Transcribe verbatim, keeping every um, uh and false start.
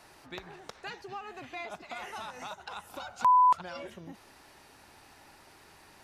Big. That's one of the best ever. Such a mouth from